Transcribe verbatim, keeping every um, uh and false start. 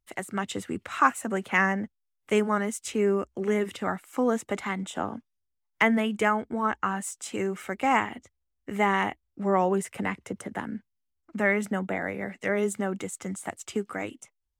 as much as we possibly can. They want us to live to our fullest potential. And they don't want us to forget that we're always connected to them. There is no barrier. There is no distance that's too great.